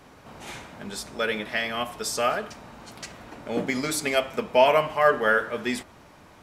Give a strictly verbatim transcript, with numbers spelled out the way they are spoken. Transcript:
and just letting it hang off to the side. And we'll be loosening up the bottom hardware of these